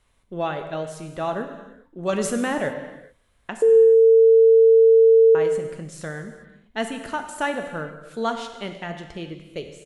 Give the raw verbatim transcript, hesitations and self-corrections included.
Why, Elsie, daughter, what is the matter? asked eyes in concern as he caught sight of her flushed and agitated face.